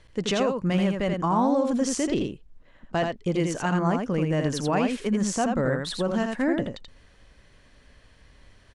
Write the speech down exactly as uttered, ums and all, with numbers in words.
The joke may have been all over the city, but it is unlikely that his wife in the suburbs will have heard it.